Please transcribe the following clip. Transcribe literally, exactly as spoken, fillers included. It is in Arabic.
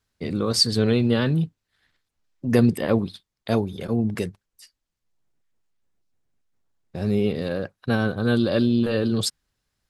اللي هو السيزونين يعني. جامد قوي قوي قوي بجد. يعني آه، انا انا ال- ال- المسلسل